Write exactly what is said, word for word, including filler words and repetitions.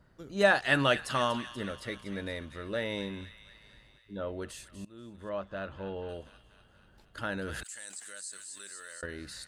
Yeah, and like Tom, you know, taking the name Verlaine, you know, which Lou brought that whole kind of transgressive literary